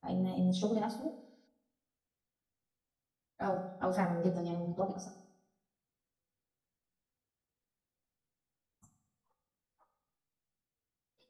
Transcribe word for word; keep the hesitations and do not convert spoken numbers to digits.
ان ان الشغل نفسه او او فعلا جدا يعني الموضوع بيأثر.